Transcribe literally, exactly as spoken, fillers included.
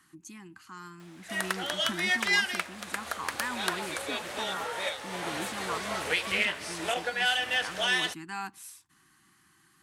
健康，说明可能是我水平比较好，但我也确实看到嗯有一些网友分享过一些故事，然后我觉得